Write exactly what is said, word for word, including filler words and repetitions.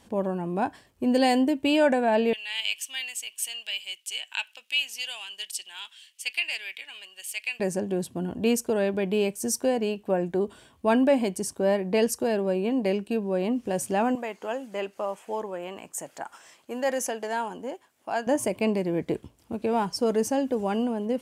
போடுறோம் நம்ம. இதில் வந்து பியோட வேல்யூ என்ன, X minus xn by H. அப்போ பி ஜீரோ வந்துடுச்சுன்னா செகண்ட் டெரிவேட்டிவ் நம்ம இந்த செகண்ட் ரிசல்ட் யூஸ் பண்ணுவோம். D square Y by D X square equal to one by H square del square yn del cube yn plus eleven by twelve del power four yn etcetera. இந்த result தான் வந்து for the second derivative. ஓகேவா? So result one வந்து